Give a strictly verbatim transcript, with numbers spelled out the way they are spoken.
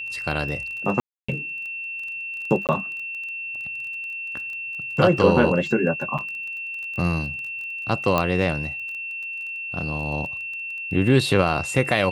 力で。あ、そうか。ライトは最後まで一人だったか。うん。あとあれだよね。あの、ルルーシュは世界を